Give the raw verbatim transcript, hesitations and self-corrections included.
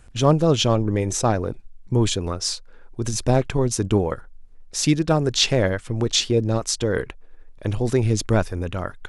Jean Valjean remained silent, motionless, with his back towards the door, seated on the chair from which he had not stirred, and holding his breath in the dark.